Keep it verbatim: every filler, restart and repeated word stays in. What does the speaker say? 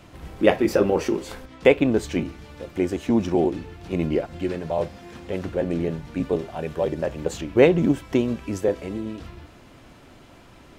we actually sell more shoes. Tech industry plays a huge role in India, given about ten to twelve million people are employed in that industry. Where do you think is there any